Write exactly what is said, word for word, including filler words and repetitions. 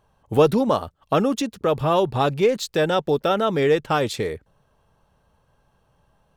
વધુમાં, અનુચિત પ્રભાવ ભાગ્યે જ તેના પોતાના મેળે થાય છે.